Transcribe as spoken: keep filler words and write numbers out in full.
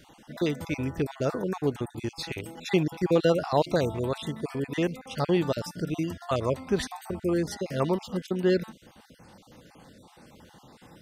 একটি নীতিমালার অনুমোদন দিয়েছে। এই নীতিমালার আওতায় প্রবাসী কর্মীদের স্বামী বা স্ত্রী বা রক্তের সম্পর্ক রয়েছে এমন স্বজনদের